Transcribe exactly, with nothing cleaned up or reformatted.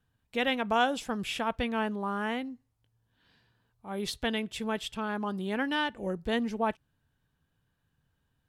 getting a buzz from shopping online? Are you spending too much time on the internet or binge watching?